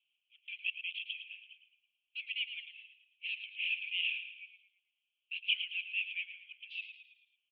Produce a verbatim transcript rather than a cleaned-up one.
permitted me to do that. Nobody would have, have me out. That turned up there for everyone to see.